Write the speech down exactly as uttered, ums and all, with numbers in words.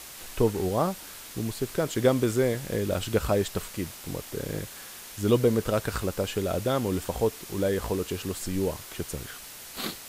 טוב או רע, הוא מוסיף כאן שגם בזה להשגחה יש תפקיד. זאת אומרת, זה לא באמת רק החלטה של האדם, או לפחות אולי יכול להיות שיש לו סיוע כשצריך.